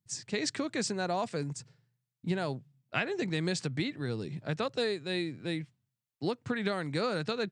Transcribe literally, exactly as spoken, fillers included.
Case Cookus in that offense, you know, I didn't think they missed a beat really. I thought they they they looked pretty darn good. I thought they